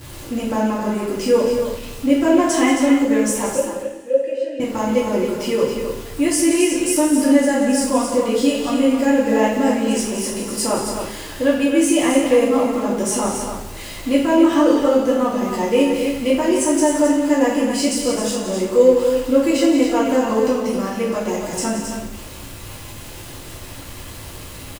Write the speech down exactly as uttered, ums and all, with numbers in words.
नेपालमा गरिएको थियो। नेपालमा छायाङ्कनको व्यवस्थापन नेपालले गरेको थियो। यो सिरिज सन् दुई हजार बीसको अन्त्यदेखि अमेरिका र बेलायतमा रिलिज भइसकेको छ र बीबीसी आइप्लेयरमा उपलब्ध छ। नेपालमा हाल उपलब्ध नभएकाले नेपाली सञ्चारकर्मीका लागि विशेष प्रदर्शन गरेको लोकेसन नेपालका गौतम तिवारले बताएका छन्।